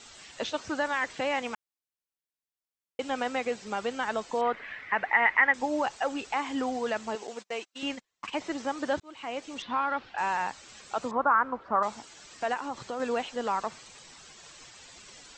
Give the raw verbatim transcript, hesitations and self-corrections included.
الشخص ده انا عارفاه، يعني ما بينا ميموريز، ما بينا علاقات، هبقى انا جوه قوي اهله لما يبقوا متضايقين، احس بالذنب ده طول حياتي، مش هعرف اتغاضى عنه بصراحه. فلا، هختار الواحد اللي اعرفه.